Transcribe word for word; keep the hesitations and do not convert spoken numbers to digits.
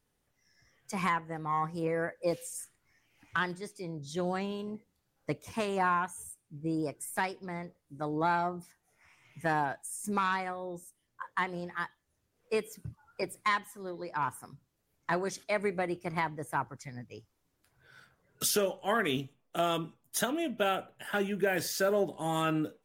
to have them all here. It's, I'm just enjoying the chaos, the excitement, the love, the smiles. I mean, I, it's, it's absolutely awesome. I wish everybody could have this opportunity. So Arnie, um, tell me about how you guys settled on